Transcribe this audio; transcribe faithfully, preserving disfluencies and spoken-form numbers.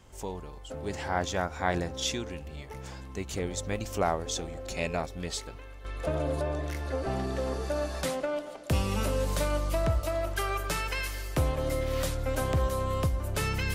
photos with Hajang Highland children here. They carry many flowers, so you cannot miss them.